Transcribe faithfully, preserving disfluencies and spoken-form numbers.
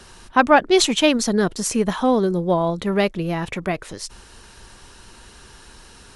I brought Mister Jameson up to see the hole in the wall directly after breakfast.